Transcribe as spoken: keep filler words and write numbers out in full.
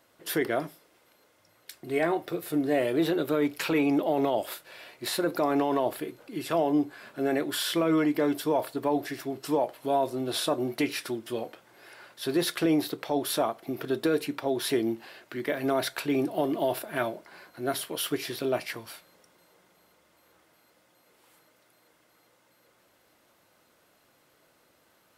trigger, the output from there isn't a very clean on-off. Instead of going on-off, it, it's on and then it will slowly go to off. The voltage will drop rather than the sudden digital drop. So this cleans the pulse up. You can put a dirty pulse in, but you get a nice clean on-off out, and that's what switches the latch off.